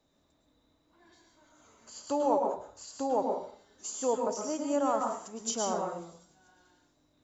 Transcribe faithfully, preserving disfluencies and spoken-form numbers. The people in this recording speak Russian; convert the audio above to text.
стоп стоп все последний раз отвечаю